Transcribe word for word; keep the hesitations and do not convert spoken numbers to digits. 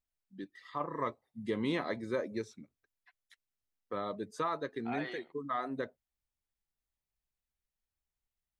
بتحرك جميع اجزاء جسمك، فبتساعدك ان انت أيوه يكون عندك